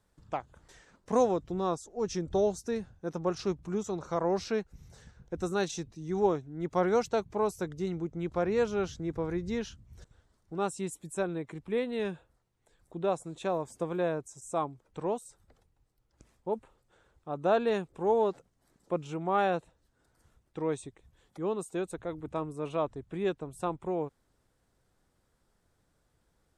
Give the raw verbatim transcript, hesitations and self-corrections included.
Так, провод у нас очень толстый, это большой плюс, он хороший. Это значит, его не порвешь так просто, где-нибудь не порежешь, не повредишь. У нас есть специальное крепление, куда сначала вставляется сам трос, оп, а далее провод поджимает тросик, и он остается как бы там зажатый. При этом сам провод